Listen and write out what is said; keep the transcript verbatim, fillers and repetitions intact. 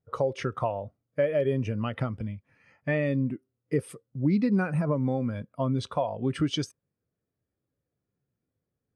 culture call at, at Engine, my company. And if we did not have a moment on this call, which was just